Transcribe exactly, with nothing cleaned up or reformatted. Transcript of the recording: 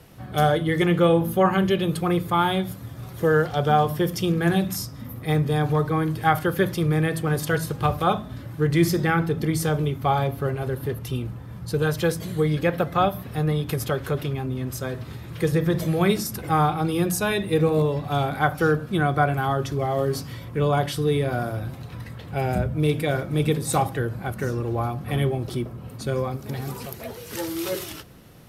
Uh, you're going to go four hundred twenty-five for about fifteen minutes, and then we're going to, after fifteen minutes, when it starts to puff up, reduce it down to three seventy-five for another fifteen. So that's just where you get the puff, and then you can start cooking on the inside. Because if it's moist uh, on the inside, it'll uh, after you know about an hour, two hours, it'll actually uh, uh, make uh, make it softer after a little while, and it won't keep. So I'm gonna hand this off.